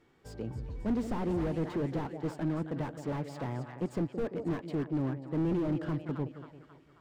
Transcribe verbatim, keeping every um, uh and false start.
When deciding whether to adopt this unorthodox lifestyle, it's important not to ignore the many uncomfortable